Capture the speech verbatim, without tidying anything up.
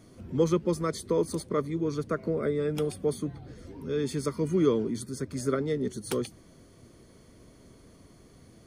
Może poznać to, co sprawiło, że w taką, a nie inny sposób się zachowują i że to jest jakieś zranienie czy coś.